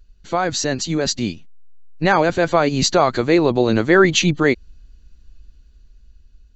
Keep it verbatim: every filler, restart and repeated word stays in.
five cents U S D. Now F F I E stock available in a very cheap rate.